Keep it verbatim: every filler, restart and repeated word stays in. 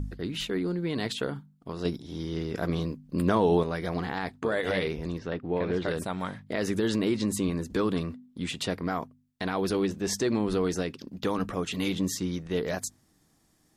like, are you sure you want to be an extra? I was like, yeah, I mean, no, like, I want to act, but right, hey. Right. And he's like, well, there's a, somewhere. Yeah, I was like, there's an agency in this building. You should check them out. And I was always, the stigma was always like, don't approach an agency. They're, that's